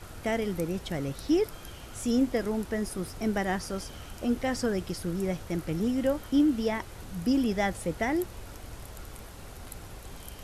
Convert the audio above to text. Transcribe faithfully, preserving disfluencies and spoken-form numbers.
el derecho a elegir si interrumpen sus embarazos en caso de que su vida esté en peligro, inviabilidad fetal